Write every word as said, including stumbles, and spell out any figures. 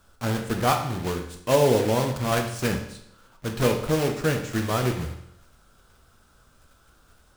I had forgotten the words, oh, a long time since, until Colonel Trench reminded me.